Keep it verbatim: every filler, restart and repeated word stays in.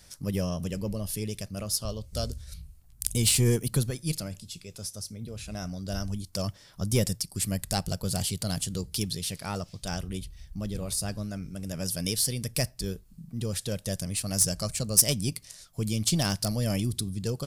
vagy a, vagy a gabonaféléket, mert azt hallottad. És így közben írtam egy kicsikét, azt, azt még gyorsan elmondanám, hogy itt a, a dietetikus meg táplálkozási tanácsadó képzések állapotáról így Magyarországon, nem megnevezve név szerint, de kettő gyors történetem is van ezzel kapcsolatban. Az egyik, hogy én csináltam olyan YouTube videókat,